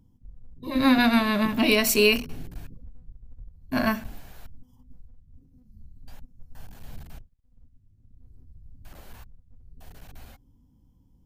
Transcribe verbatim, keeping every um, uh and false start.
Mm, mm, mm, mm, iya sih. Heeh.